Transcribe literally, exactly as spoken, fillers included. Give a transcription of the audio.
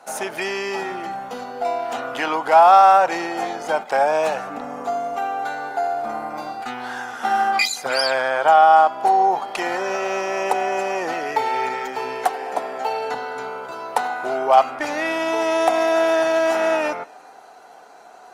Se vir de lugares eternos, será porque o apito